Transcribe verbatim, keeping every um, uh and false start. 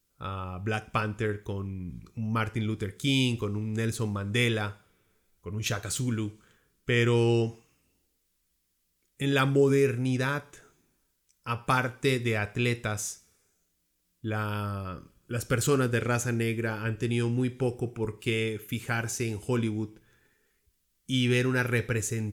a Black Panther con un Martin Luther King, con un Nelson Mandela, con un Shaka Zulu, pero en la modernidad, aparte de atletas, la, las personas de raza negra han tenido muy poco por qué fijarse en Hollywood y ver una representación